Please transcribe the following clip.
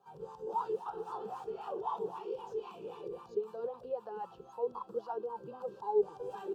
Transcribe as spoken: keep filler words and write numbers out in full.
Sem dor nem piedade, fogo cruzado é uma pinga-fogo.